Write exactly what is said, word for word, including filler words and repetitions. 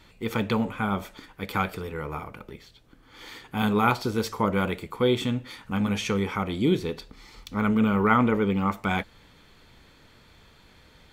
if I don't have a calculator allowed, at least. And last is this quadratic equation, and I'm going to show you how to use it. And I'm going to round everything off back.